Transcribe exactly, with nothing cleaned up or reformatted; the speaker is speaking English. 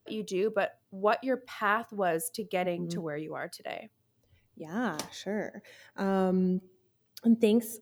you do, but what your path was to getting mm-hmm. to where you are today. Yeah, sure. Um, and thanks